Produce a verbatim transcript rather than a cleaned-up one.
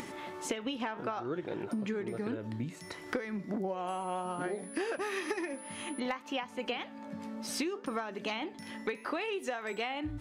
So we have got Jordan, like a beast. Going why? Latias again, Super Rod again, Rayquaza again,